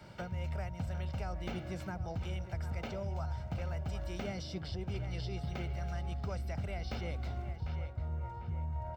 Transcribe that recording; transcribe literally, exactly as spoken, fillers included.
Да на экране замелькал девять знак, мол, гейм так скатёва. Колотите ящик, живи к не жизнь, ведь она не кость, а хрящик.